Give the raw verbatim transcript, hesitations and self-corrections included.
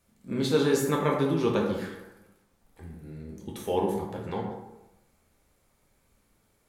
Myślę, że jest naprawdę dużo takich utworów na pewno.